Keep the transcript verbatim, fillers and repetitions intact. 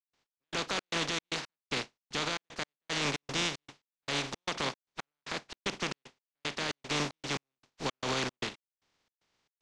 neɗɗo kala yo jogi hakke jogade kayitaji gendiji hay goto ala hakke yettude kayitaji gendiji mum walla waylude